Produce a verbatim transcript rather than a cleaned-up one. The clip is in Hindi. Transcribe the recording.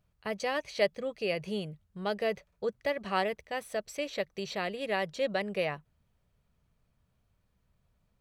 अजातशत्रु के अधीन, मगध उत्तर भारत का सबसे शक्तिशाली राज्य बन गया।